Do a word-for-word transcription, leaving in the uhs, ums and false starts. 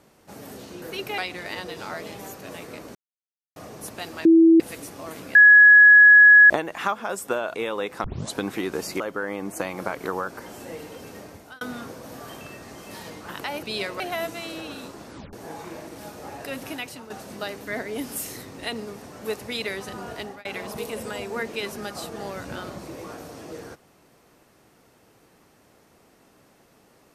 I think I'm a writer and an artist, and I get to spend my life exploring it. And how has the A L A conference been for you this year? Librarians saying about your work? Um, I, be a, I have a good connection with librarians and with readers and, and writers, because my work is much more um,